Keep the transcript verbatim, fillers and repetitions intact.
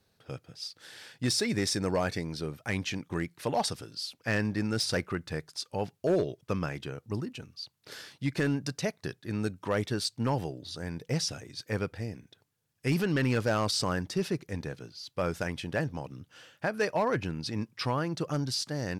purpose. You see this in the writings of ancient Greek philosophers and in the sacred texts of all the major religions. You can detect it in the greatest novels and essays ever penned. Even many of our scientific endeavours, both ancient and modern, have their origins in trying to understand